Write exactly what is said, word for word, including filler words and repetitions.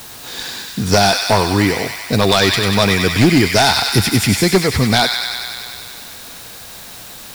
that are real and allow you to earn money. And the beauty of that, if, if you think of it from that